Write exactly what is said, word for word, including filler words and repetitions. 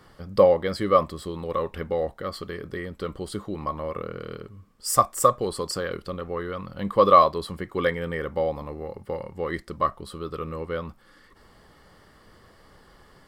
dagens Juventus och några år tillbaka, så det, det är inte en position man har eh, satsat på så att säga, utan det var ju en, en Quadrado som fick gå längre ner i banan och var, var, var ytterback och så vidare. Nu har vi en